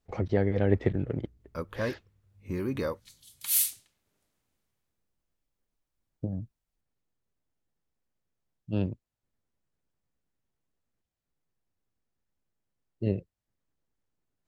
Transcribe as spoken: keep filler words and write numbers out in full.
書き上げられてるのに。Okay, here we go. うん。うん。うん。